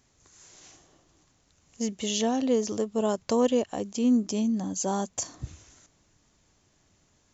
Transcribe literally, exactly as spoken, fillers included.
сбежали из лаборатории один день назад